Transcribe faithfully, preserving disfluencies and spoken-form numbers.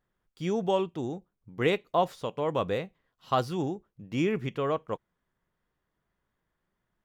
Q বলটো break off শ্বটৰ বাবে সাজু ডিৰ ভিতৰত ৰখা